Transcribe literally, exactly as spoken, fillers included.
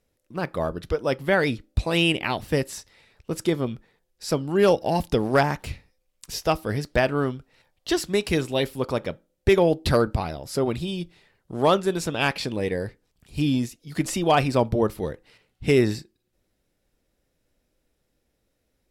not garbage, but like very plain outfits. Let's give him some real off-the-rack stuff for his bedroom. Just make his life look like a big old turd pile. So when he runs into some action later, he's you can see why he's on board for it. His